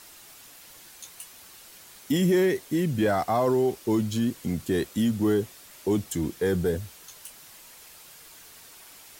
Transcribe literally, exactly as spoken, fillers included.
Ihe ịbịa arụ ojii nke igwe otu ebe.